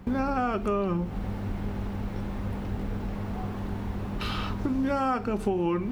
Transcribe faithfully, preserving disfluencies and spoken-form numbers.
ยากอะมันยากอะฝน